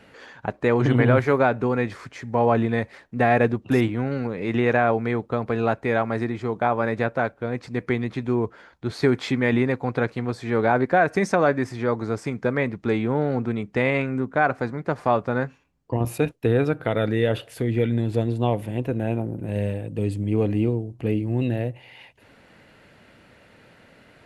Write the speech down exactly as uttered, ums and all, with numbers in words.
Até hoje o melhor Uhum. jogador, né, de futebol ali, né, da era do Play um, ele era o meio-campo ali lateral, mas ele jogava, né, de atacante, independente do, do seu time ali, né, contra quem você jogava. E, cara, tem saudade desses jogos assim também, do Play um, do Nintendo, cara, faz muita falta, né? Com certeza, cara, ali acho que surgiu ali nos anos noventa, né, é, dois mil ali, o Play um, né,